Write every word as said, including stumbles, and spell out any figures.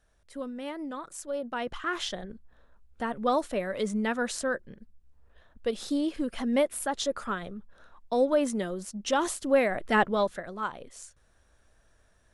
To a man not swayed by passion, that welfare is never certain. But he who commits such a crime always knows just where that welfare lies.